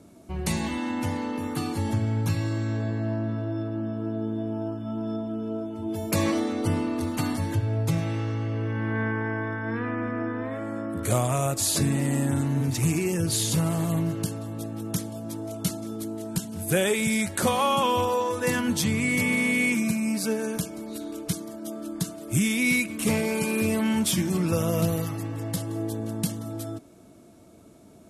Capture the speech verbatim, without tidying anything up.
God sent his son. They called him Jesus. He came to love